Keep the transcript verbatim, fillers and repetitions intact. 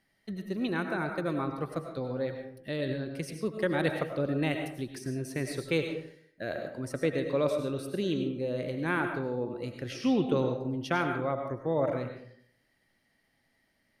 È determinata anche da un altro fattore, ehm, che si può chiamare fattore Netflix, nel senso che, ehm, come sapete il colosso dello streaming è nato è cresciuto cominciando a proporre